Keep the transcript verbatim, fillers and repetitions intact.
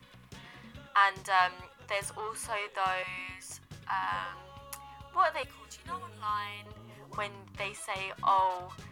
And um, there's also those, um, what are they called? Do you know online when they say, oh,